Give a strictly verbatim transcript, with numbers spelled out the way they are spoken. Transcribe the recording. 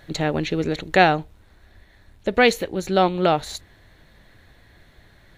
her when she was a little girl. The bracelet was long lost.